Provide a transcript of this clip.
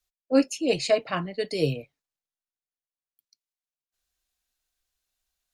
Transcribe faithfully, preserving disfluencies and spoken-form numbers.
Wyt ti eisiau paned o de?